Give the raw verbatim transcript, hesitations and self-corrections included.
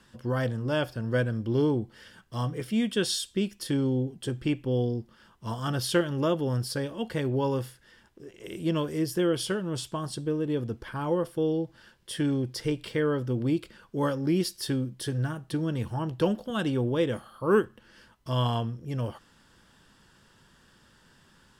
right and left and red and blue. Um, if you just speak to to people uh, on a certain level and say, okay, well, if, you know, is there a certain responsibility of the powerful to take care of the weak, or at least to to not do any harm? Don't go out of your way to hurt, um, you know,